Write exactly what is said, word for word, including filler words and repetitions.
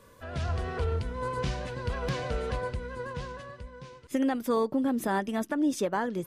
Singam so kung kam sa tinga stamni sheba le